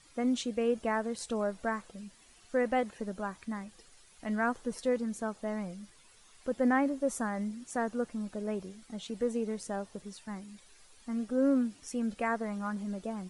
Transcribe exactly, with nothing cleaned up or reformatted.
Then she bade gather store of bracken, for a bed for the Black Knight, and Ralph bestirred himself therein. But the Knight of the Sun sat looking at the lady as she busied herself with his friend, and gloom seemed gathering on him again.